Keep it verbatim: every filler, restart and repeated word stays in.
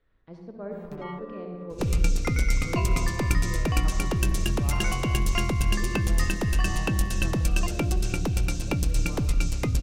As the bird put off again for